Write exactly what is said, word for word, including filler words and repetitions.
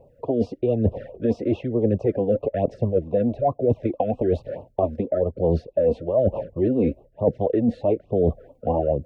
in this issue. We're going to take a look at some of them, talk with the authors of the articles as well. Really helpful, insightful uh,